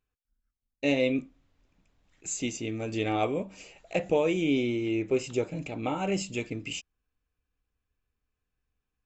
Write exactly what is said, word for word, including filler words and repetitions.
Eh, sì, sì, immaginavo. E poi, poi si gioca anche a mare, si gioca in piscina.